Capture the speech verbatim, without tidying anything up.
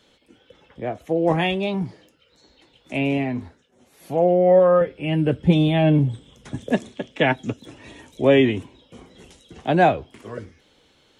We got four hanging and four in the pen. Kind of waiting. I know. Three.